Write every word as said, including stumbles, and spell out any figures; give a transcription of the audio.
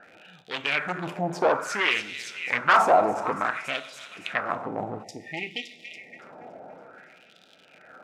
Und er hat wirklich viel zu erzählen. Und was er alles gemacht hat, ich verrate noch nicht zu viel.